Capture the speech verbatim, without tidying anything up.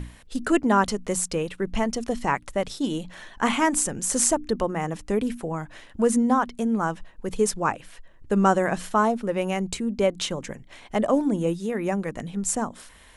He could not at this date repent of the fact that he, a handsome, susceptible man of thirty-four, was not in love with his wife, the mother of five living and two dead children, and only a year younger than himself.